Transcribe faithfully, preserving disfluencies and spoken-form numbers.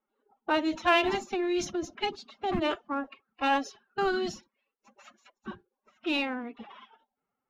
By the time the series was pitched to the network as Who's Scared?